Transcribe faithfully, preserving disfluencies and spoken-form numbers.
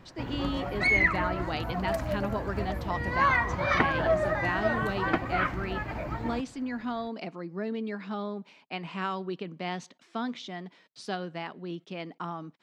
The E is the evaluate, and that's kind of what we're going to talk about today, is evaluating every place in your home, every room in your home, and how we can best function so that we can um,